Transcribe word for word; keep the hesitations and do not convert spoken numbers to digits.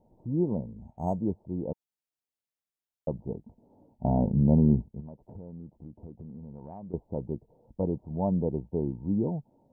healing, obviously, a subject. Uh, many, much care needs to be taken in and around this subject, but it's one that is very real.